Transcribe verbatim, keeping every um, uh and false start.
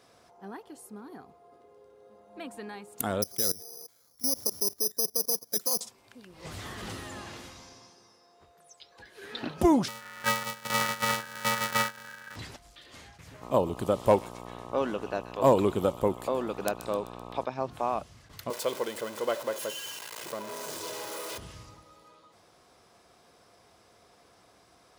I like your smile. Makes a nice... Ah, that's scary. Whoop, whoop, whoop, whoop, whoop, whoop, whoop. Exhaust! Boost! Oh, look at that poke. Oh, look at that poke. Oh, look at that poke. Oh, look at that poke. Pop a health pot. Oh, teleporting coming. Go back, go back, go back. Keep running.